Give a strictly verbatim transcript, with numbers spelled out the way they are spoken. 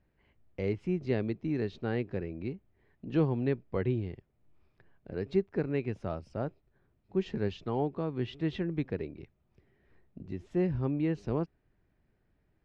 ऐसी ज्यामितीय रचनाएं करेंगे जो हमने पढ़ी हैं। रचित करने के साथ साथ कुछ रचनाओं का विश्लेषण भी करेंगे, जिससे हम ये समझ